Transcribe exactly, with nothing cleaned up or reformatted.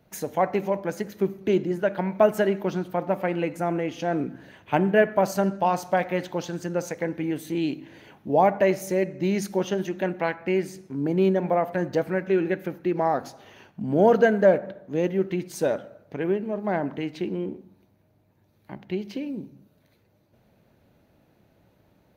So forty-four plus six, fifty. These are the compulsory questions for the final examination. one hundred percent pass package questions in the second P U C. What I said, these questions you can practice many number of times. Definitely you will get fifty marks. More than that, where you teach, sir? Praveen Verma, I am teaching. I am teaching.